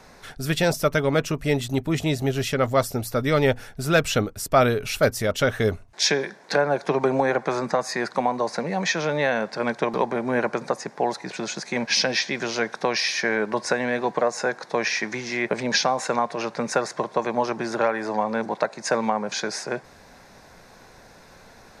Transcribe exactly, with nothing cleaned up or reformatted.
Zwycięzca tego meczu pięć dni później zmierzy się na własnym stadionie z lepszym z pary Szwecja-Czechy. Czy trener, który obejmuje reprezentację, jest komandosem? Ja myślę, że nie. Trener, który obejmuje reprezentację Polski, jest przede wszystkim szczęśliwy, że ktoś docenił jego pracę, ktoś widzi w nim szansę na to, że ten cel sportowy może być zrealizowany, bo taki cel mamy wszyscy.